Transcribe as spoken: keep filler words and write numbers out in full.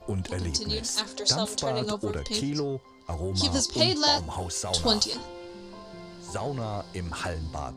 und Erlebnis. Dampfbad oder Kilo, Aroma und Baumhaussauna. Sauna im Hallenbad.